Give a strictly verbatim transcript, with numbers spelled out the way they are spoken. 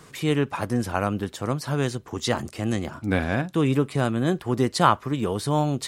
피해를 받은 사람들처럼 사회에서 보지 않겠느냐. 네. 또 이렇게 하면은 도대체 앞으로 여성